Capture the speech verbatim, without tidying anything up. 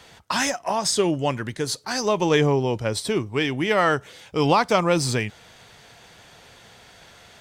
I also wonder, because I love Alejo Lopez too. We, we are, Locked On Reds is a